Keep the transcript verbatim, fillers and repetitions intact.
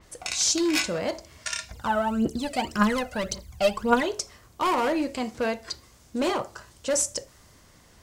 sheen to it. Um, you can either put egg white or you can put milk. Just